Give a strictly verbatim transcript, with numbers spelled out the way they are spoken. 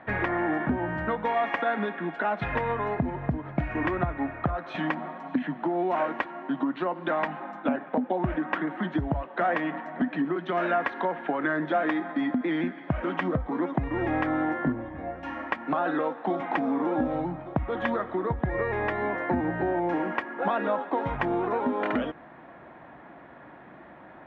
No go outside, make you catch Coro. Corona go catch you. If you go out, you go drop down. Like Papa with the crayfish, they waka eh. We can no John Last cup for Ninja eh eh eh. Don't you a Koro Koro? Maloko Koro. Don't you a Koro Koro? Oh oh. Maloko Koro.